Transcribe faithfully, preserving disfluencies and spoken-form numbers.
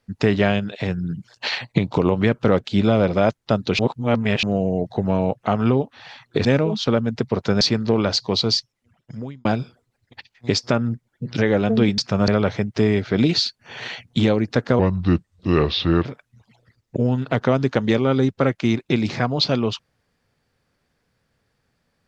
que ya en, en, en Colombia, pero aquí la verdad, tanto Sheinbaum como, Amiash como, como AMLO, es dinero solamente por tener haciendo las cosas muy mal, están regalando y están haciendo a la gente feliz. Y ahorita acaban de, de hacer un, acaban de cambiar la ley para que elijamos a los